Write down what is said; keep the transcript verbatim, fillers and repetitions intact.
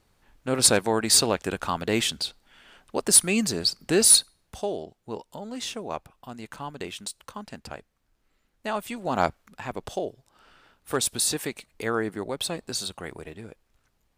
Notice I've already selected accommodations. What this means is this poll will only show up on the accommodations content type. Now, if you want to have a poll for a specific area of your website, this is a great way to do it.